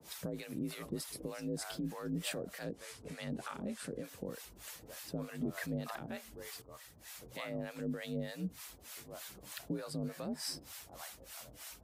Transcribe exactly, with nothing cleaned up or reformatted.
probably going to be easier just to learn this keyboard shortcut, Command I for import. So I'm going to do Command I, and I'm going to bring in Wheels on the Bus.